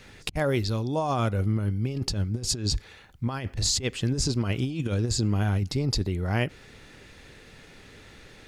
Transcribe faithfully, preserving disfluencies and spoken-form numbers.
carries a lot of momentum. This is my perception. This is my ego. This is my identity, right?